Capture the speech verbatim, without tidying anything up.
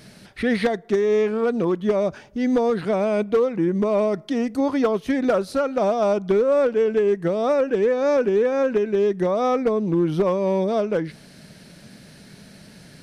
Chez Jacques et Renaudia, il mangera un doluma qui courant sur la salade. Allez les gars, allez, allez, allez les gars, on nous en allège.